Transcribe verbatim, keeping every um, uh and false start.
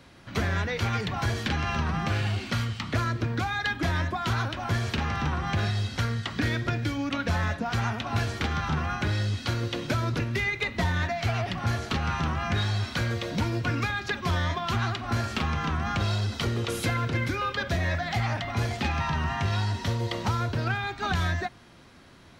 Granny, got to go to Grandpa. Dip a doodle data. Don't you dig it, Daddy? Move and mash it, Mama. Sock it to me, baby. Uncle, Uncle, Auntie.